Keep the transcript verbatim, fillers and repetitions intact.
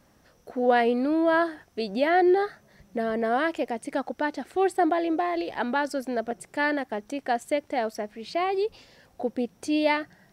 kuwainua vijana na wanawake katika kupata fursa mbalimbali ambazo zinapatikana katika sekta ya usafirishaji kupitia